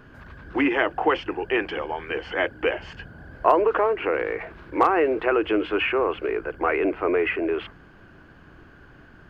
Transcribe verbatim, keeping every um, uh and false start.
We have questionable intel on this, at best. On the contrary, my intelligence assures me that my information is